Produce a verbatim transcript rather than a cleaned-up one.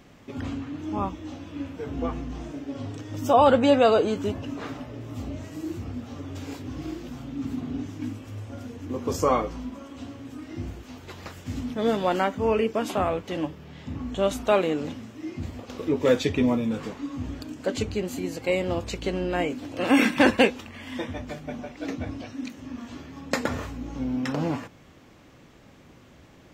Wow. So the baby will eat it. Look for salt. Remember, not whole heap of salt, you know. Just a little. Look like chicken one in it. The chicken season, you know, chicken night. mm.